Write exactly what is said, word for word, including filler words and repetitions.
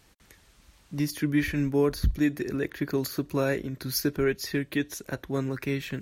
Distribution boards split the electrical supply into separate circuits at one location.